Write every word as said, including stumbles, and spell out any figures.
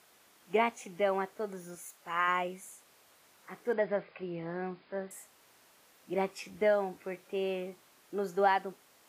Gratidão a todos os pais, a todas as crianças. Gratidão por ter nos doado